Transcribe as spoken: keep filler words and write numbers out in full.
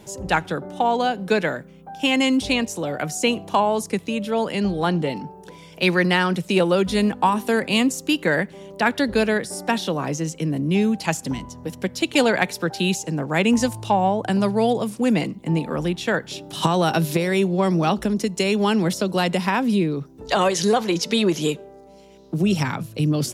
Doctor Paula Gooder, Canon Chancellor of Saint Paul's Cathedral in London. A renowned theologian, author, and speaker, Doctor Gooder specializes in the New Testament, with particular expertise in the writings of Paul and the role of women in the early church. Paula, a very warm welcome to Day One. We're so glad to have you. Oh, it's lovely to be with you. We have a most